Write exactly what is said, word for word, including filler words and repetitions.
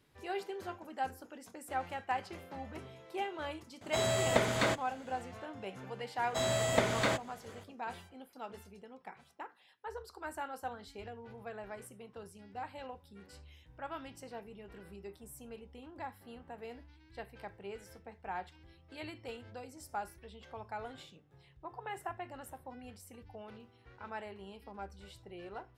E hoje temos uma convidada super especial, que é a Tati Fulber, que é mãe de três crianças e mora no Brasil também. Eu vou deixar as informações aqui embaixo e no final desse vídeo no card, tá? Mas vamos começar a nossa lancheira. Lulu vai levar esse bentozinho da Hello Kitty. Provavelmente vocês já viram em outro vídeo, aqui em cima ele tem um garfinho, tá vendo? Já fica preso, super prático. E ele tem dois espaços pra gente colocar lanchinho. Vou começar pegando essa forminha de silicone amarelinha em formato de estrela.